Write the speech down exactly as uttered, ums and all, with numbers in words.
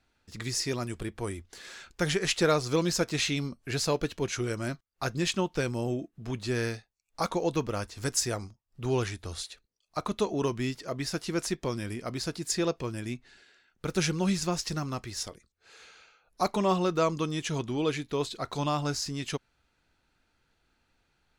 k vysielaniu pripojí. Takže ešte raz veľmi sa teším, že sa opäť počujeme a dnešnou témou bude, ako odobrať veciam dôležitosť. Ako to urobiť, aby sa ti veci plnili, aby sa ti ciele plnili, pretože mnohí z vás ste nám napísali. Ako náhle dám do niečoho dôležitosť, ako náhle si niečo